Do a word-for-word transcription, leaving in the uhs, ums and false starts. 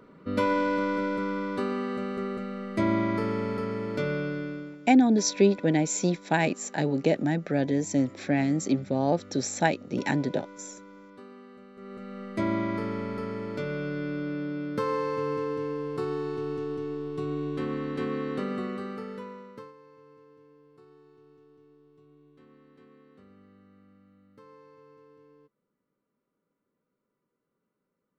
And on the street, when I see fights, I will get my brothers and friends involved to side the underdogs.